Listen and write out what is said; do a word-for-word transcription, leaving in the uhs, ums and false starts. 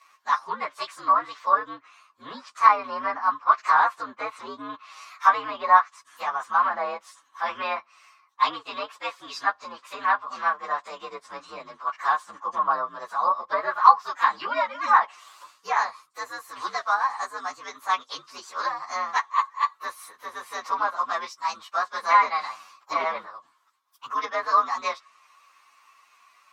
nach hundertsechsundneunzig Folgen nicht teilnehmen am Podcast und deswegen habe ich mir gedacht, ja, was machen wir da jetzt? Habe ich mir eigentlich den nächstbesten geschnappt, den ich gesehen habe und habe gedacht, der geht jetzt mit hier in den Podcast und gucken wir mal, ob, wir das auch, ob er das auch so kann. Julian Übelhag. Ja, das ist wunderbar. Also manche würden sagen, endlich, oder? Äh, das, das ist äh, Thomas auch mal erwischt. Nein, Spaß beiseite. Nein, nein, nein. Gute ähm, Besserung. Gute Besserung an der